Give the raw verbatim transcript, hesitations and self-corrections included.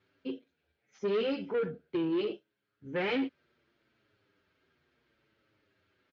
Say good day when